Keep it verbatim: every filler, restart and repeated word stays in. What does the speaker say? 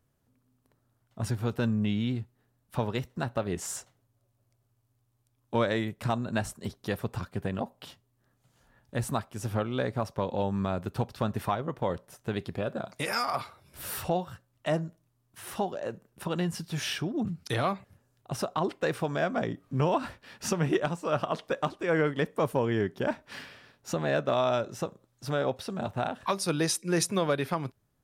Altså, jeg har fått en ny favorittnettavis. Og jeg kan nesten ikke få takket deg nok. Jeg snakker selvfølgelig, Kasper, om uh, The Top twenty-five Report til Wikipedia. Ja! For en, for en, for en institusjon. Ja. Altså, alt jeg får med meg nå, som jeg, altså, alt, alt jeg har gått glipp av forrige uke, som er da, som, som er oppsummert her. Altså, listen, listen over de